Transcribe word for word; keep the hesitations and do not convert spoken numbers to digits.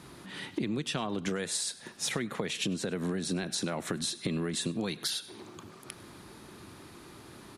in which I'll address three questions that have arisen at St Alfred's in recent weeks.